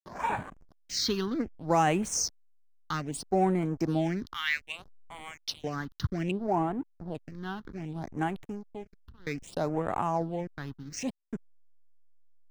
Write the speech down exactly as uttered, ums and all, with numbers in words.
Sheila Rice. I was born in Des Moines, Iowa on July twenty-first. I had another one like nineteen forty-three, so we're all war babies.